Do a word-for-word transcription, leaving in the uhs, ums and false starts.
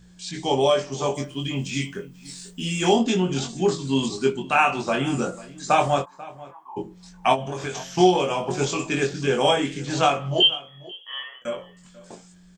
psicológicos, ao que tudo indica. E ontem, no discurso dos deputados ainda, estavam a, a um professor, ao professor que teria sido herói, que desarmou